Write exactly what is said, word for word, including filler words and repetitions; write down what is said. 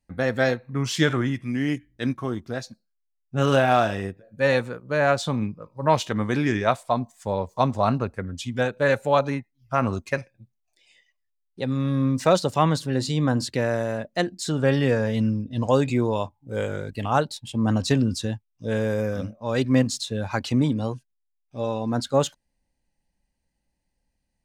Hvad, hvad, nu siger du i den nye M K i klassen. Hvad er, hvad, hvad er sådan, hvornår skal man vælge jer frem for, frem for andre, kan man sige? Hvad, hvad for det, har noget kendt? Jamen, først og fremmest vil jeg sige, at man skal altid vælge en, en rådgiver øh, generelt, som man har tillid til, øh, mm. og ikke mindst øh, har kemi med. Og man skal også